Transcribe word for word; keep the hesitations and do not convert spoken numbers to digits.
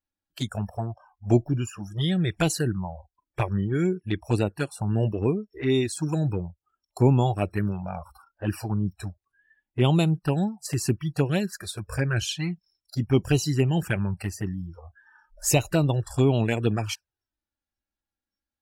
qui comprend beaucoup de souvenirs, mais pas seulement. Parmi eux, les prosateurs sont nombreux et souvent bons. Comment rater Montmartre? Elle fournit tout. Et en même temps, c'est ce pittoresque, ce pré-mâché, qui peut précisément faire manquer ces livres. Certains d'entre eux ont l'air de marcher